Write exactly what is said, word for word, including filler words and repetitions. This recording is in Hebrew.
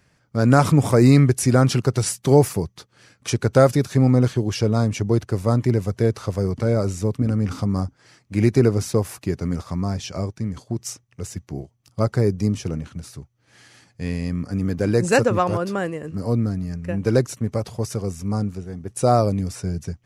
ואנחנו חיים בצילן של קטסטרופות. כשכתבתי את חימום מלך ירושלים, שבו התכוונתי לבטא את חוויותיי העזות מן המלחמה, גיליתי לבסוף כי את המלחמה השארתי מחוץ לסיפור. רק העדים שלה נכנסו. אני מדלג זה דבר מפת, מאוד מעניין. מאוד מעניין. כן. אני מדלג קצת מפת חוסר הזמן, וזה בצער אני עושה את זה.